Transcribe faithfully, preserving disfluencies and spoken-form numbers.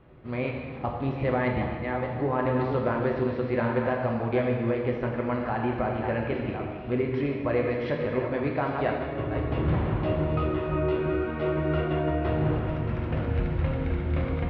में अपनी सेवाएं दी। न्यायविद गुहा ने उन्नीस सौ बानवे से उन्नीस सौ तिरानवे तक कंबोडिया में यूआई के संक्रमणकाली प्राधिकरण के खिलाफ मिलिट्री पर्यवेक्षक के रूप में भी काम किया।